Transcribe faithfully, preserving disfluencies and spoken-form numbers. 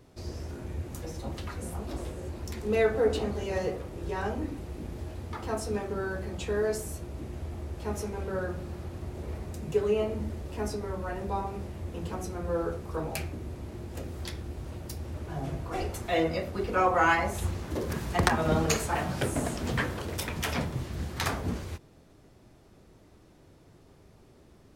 Crystal. Mayor Pro Tem Leah Young, Councilmember Contreras, Councilmember Gillian, Councilmember Renenbaum, and Councilmember Krimmel. Um, great. And if we could all rise and have a moment of silence.